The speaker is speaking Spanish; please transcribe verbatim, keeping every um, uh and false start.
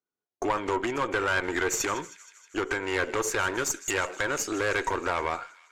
Cuando vino de la emigración, yo tenía doce años y apenas le recordaba.